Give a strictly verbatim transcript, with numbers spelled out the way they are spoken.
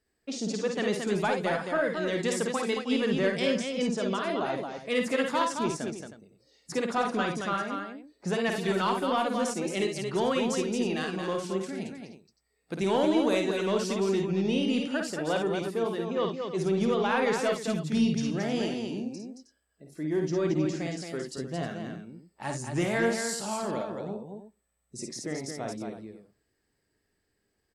relationship with them is to invite their hurt and their disappointment, even their angst, into my life. And it's going to cost me something. It's going to cost my time, because I'm going to have to do an awful lot of listening, and it's going to mean I'm emotionally drained. But the only way that an emotionally wounded, needy person will ever be filled and healed is when you allow yourself to be drained and for your joy to be transferred to them as their sorrow is experienced by you.